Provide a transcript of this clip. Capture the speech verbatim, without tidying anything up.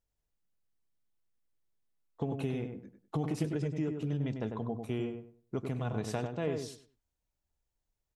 Como que, como que siempre he sentido que en el metal, como que lo que más resalta es